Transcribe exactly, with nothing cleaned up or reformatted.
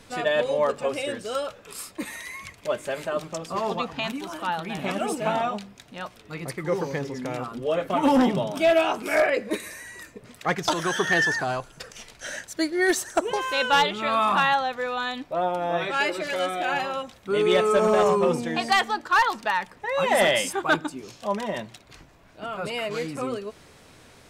Should add more Put posters. What, seven thousand posters? Oh, we'll do Pencil's Kyle. Pencil's Kyle? Yep. Like it's I could cool go for Pencil's Kyle. What if I'm free balling? Get off me! I could still go for Pencil's Kyle. Speak for yourself. Say bye to Shirtless Kyle, everyone. Bye. Bye, Shirtless Kyle. Kyle. Maybe at seven thousand posters. Hey guys, look, Kyle's back. Hey! I just like, spiked you. Oh man. Oh man, crazy. You're totally.